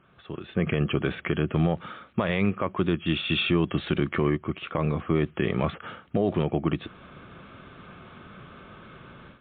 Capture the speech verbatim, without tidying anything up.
そうですね、顕著ですけれども、まあ、遠隔で実施しようとする教育機関が増えています。多くの国立